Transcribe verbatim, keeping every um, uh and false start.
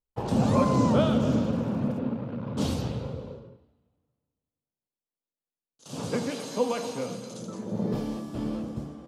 Ticket selection.